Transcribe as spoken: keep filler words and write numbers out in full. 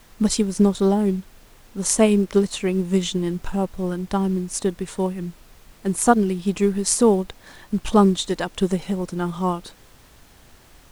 But he was not alone. The same glittering vision in purple and diamonds stood before him, and suddenly he drew his sword and plunged it up to the hilt in her heart.